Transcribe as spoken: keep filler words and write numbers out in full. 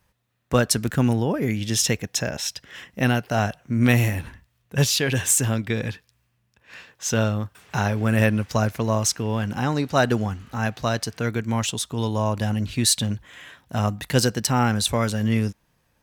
But to become a lawyer, you just take a test. And I thought, man, that sure does sound good. So I went ahead and applied for law school, and I only applied to one. I applied to Thurgood Marshall School of Law down in Houston uh, because at the time, as far as I knew,